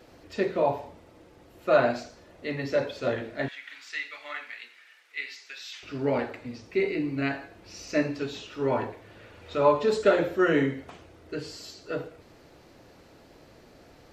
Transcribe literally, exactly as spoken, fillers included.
tick off first in this episode, as you can see behind me, is the strike. It's getting that centre strike. So I'll just go through this. Uh,